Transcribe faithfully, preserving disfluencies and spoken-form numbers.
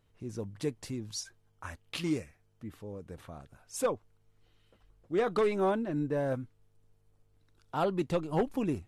his objectives are clear before the Father. So, we are going on, and um, I'll be talking, hopefully,